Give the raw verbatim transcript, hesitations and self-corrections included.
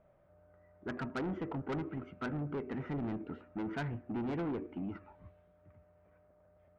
La campaña se compone principalmente de tres elementos: mensaje, dinero y activismo.